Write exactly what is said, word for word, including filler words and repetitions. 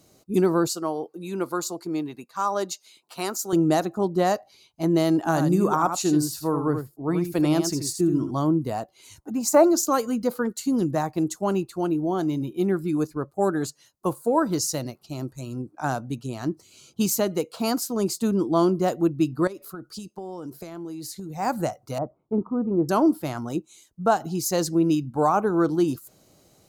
universal universal community college, canceling medical debt, and then uh, uh, new, new options, options for re- refinancing student loan debt. But he sang a slightly different tune back in twenty twenty-one in an interview with reporters before his Senate campaign uh, began. He said that canceling student loan debt would be great for people and families who have that debt, including his own family. But he says we need broader relief